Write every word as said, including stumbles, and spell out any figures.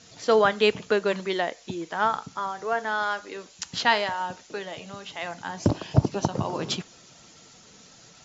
So one day people gonna be like, eh tak, uh, don't want lah, shy ah, people like, you know, shy on us because of our achievement.